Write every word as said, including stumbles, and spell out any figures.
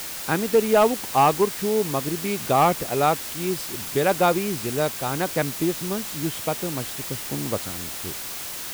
امہِ دٔریاوُک آگُر چھُ مغربی گھاٹ علاقہٕ کِس بیلگاوی ضلعہٕ کانہ کیمپس منٛز یُس پتہٕ مشرقس کُن وسان چھُ۔